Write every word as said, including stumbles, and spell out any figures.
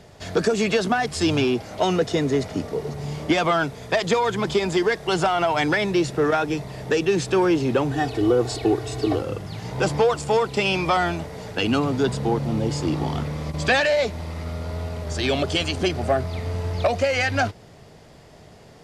Because you just might see me on Mackenzie's People. Yeah, Vern, that George Mackenzie, Rick Lozano, and Randy Spiraghi, they do stories you don't have to love sports to love. The Sports four team, Vern, they know a good sport when they see one. Steady! See you on Mackenzie's People, Vern. Okay, Edna.